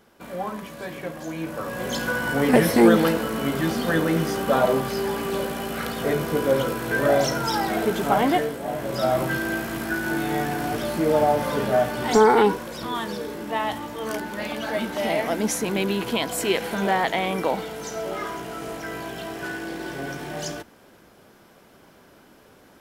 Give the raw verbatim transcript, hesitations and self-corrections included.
Orange Bishop Weaver. We just, rele we just released those into the red. Did you find it? No. And see what else we got. Uh-uh. On that little branch right there. Okay, let me see. Maybe you can't see it from that angle.